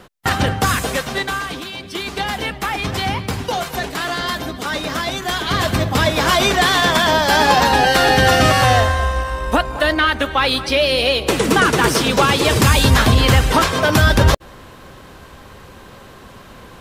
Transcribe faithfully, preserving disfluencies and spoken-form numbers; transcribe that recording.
फक्त नाद पाहिजे, नादाशिवाय काही नाही रे, फक्त नाद.